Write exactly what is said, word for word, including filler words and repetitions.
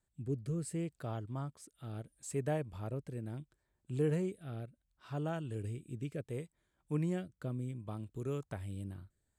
ᱵᱩᱫᱽᱫᱷᱚ ᱥᱮ ᱠᱟᱨᱞ ᱢᱟᱨᱠᱥ ᱟᱨ ᱥᱮᱫᱟᱭ ᱵᱷᱟᱨᱚᱛ ᱨᱮᱱᱟᱜ ᱞᱟᱹᱲᱦᱟᱹᱭ ᱟᱨ ᱦᱟᱞᱟ ᱞᱟᱹᱲᱦᱟᱹᱭ ᱤᱫᱤ ᱠᱟᱛᱮ ᱩᱱᱤᱭᱟᱜ ᱠᱟᱹᱢᱤ ᱵᱟᱝ ᱯᱩᱨᱟᱹᱣ ᱛᱟᱦᱮᱸᱭᱮᱱᱟ ᱾